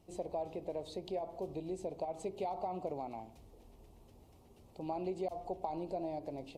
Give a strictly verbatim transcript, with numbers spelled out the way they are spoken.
सरकार की तरफ से कि आपको दिल्ली सरकार से क्या काम करवाना है। तो मान लीजिए आपको पानी का नया कनेक्शन